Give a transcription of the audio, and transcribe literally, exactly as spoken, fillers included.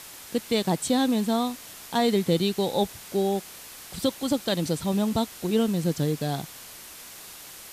그때 같이 하면서 아이들 데리고 업고 구석구석 다니면서 서명 받고 이러면서 저희가